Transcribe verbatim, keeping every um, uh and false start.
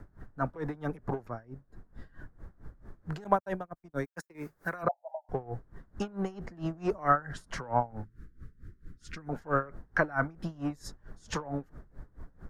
na pwede niyang i-provide. Ginawa tayong mga Pinoy kasi nararamdaman ko, innately we are strong. Strong for calamities, strong